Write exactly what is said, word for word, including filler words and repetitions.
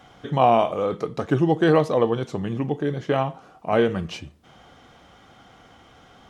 Má t- taky hluboký hlas, ale o něco méně hluboký než já a je menší.